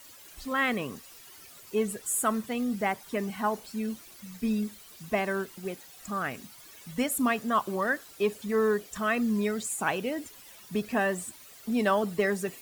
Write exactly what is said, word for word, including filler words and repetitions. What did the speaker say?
planning is something that can help you be better with time. This might not work if you're time nearsighted, because, you know, there's a